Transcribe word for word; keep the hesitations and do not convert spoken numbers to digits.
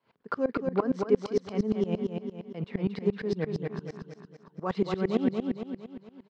The clerk at once dipped his pen in the ink and turning to the prisoner, he asked, "What is your name?"